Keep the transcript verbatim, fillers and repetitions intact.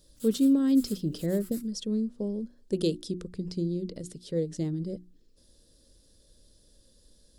"Would you mind taking care of it, Mister Wingfold?" the gatekeeper continued as the curate examined it.